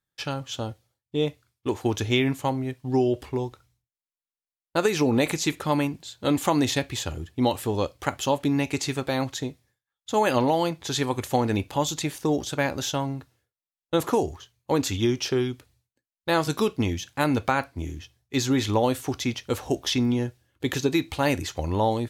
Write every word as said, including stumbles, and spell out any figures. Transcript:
show. So, yeah, look forward to hearing from you. Raw plug. Now, these are all negative comments, and from this episode, you might feel that perhaps I've been negative about it. So I went online to see if I could find any positive thoughts about the song. And of course, I went to YouTube. Now, the good news and the bad news is there is live footage of Hooks in You, because they did play this one live.